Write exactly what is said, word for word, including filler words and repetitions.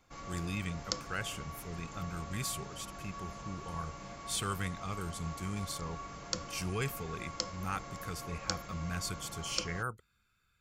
relieving oppression for the under-resourced, people who are serving others and doing so joyfully, not because they have a message to share,